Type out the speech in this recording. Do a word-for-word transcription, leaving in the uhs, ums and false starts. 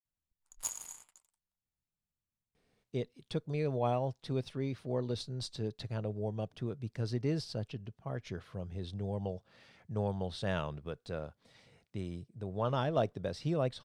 It, it took me a while, two or three, four listens to, to kind of warm up to it because it is such a departure from his normal normal sound. But uh, the the one I like the best, he likes